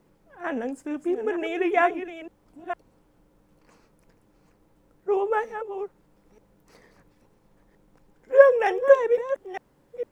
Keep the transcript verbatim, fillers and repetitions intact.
อ่านหนังสือพิมพ์วันนี้หรือยังรู้ไหมครับผมเรื่องนั้นกลายเป็น